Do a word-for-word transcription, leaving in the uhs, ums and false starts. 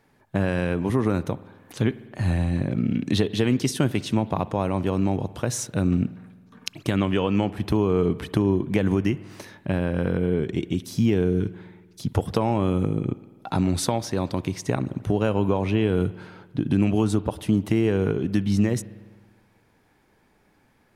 Euh, bonjour Jonathan. Salut. Euh, j'avais une question effectivement par rapport à l'environnement WordPress, euh, qui est un environnement plutôt euh, plutôt galvaudé euh, et, et qui euh, qui pourtant, euh, à mon sens et en tant qu'externe, pourrait regorger euh, de, de nombreuses opportunités euh, de business.